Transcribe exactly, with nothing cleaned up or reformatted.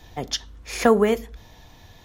llywydd